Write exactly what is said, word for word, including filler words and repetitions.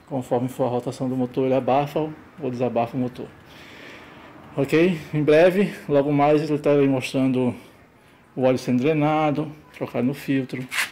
Conforme for a rotação do motor, ele abafa ou desabafa o motor. Ok? Em breve, logo mais, ele estarei mostrando o óleo sendo drenado, trocado no filtro,